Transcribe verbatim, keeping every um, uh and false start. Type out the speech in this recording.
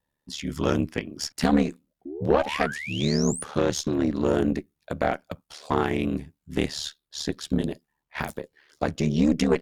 you've learned things. Tell me, what have you personally learned about applying this six-minute habit? Like, do you do it